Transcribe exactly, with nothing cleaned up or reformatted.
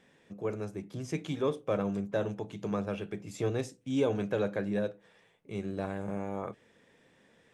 Cuernas de quince kilos para aumentar un poquito más las repeticiones y aumentar la calidad en la